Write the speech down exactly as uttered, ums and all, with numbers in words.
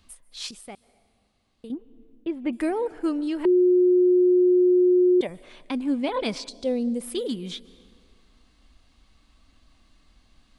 she said, is the girl whom you have and who vanished during the siege.